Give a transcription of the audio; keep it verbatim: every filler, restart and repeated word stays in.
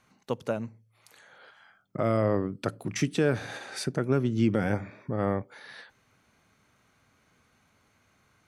top ten? Uh, tak určitě se takhle vidíme. Uh,